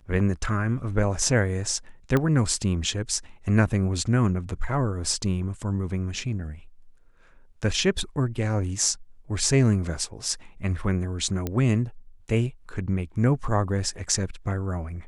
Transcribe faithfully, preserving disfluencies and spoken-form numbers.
But in the time of Belisarius, there were no steamships, and nothing was known of the power of steam for moving machinery. The ships or galleys were sailing vessels, and when there was no wind, they could make no progress except by rowing.